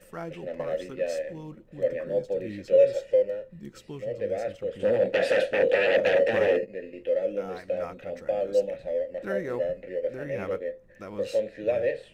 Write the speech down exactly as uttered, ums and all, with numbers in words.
fragile parts that explode with the greatest of ease. The explosions of this is I'm not going to try this. There you go. There you have it. That was